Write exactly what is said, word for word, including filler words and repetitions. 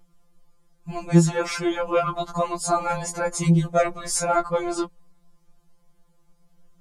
Мы завершили выработку национальной стратегии борьбы с раковыми заболеваниями.